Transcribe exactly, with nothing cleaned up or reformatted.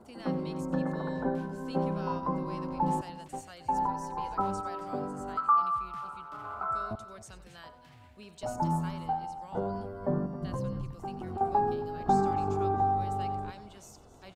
thing that makes people think about the way that we've decided that society is supposed to be, like what's right or wrong in society. And if you if you go towards something that we've just decided is wrong, that's when people think you're provoking and like starting trouble. Whereas like I'm just I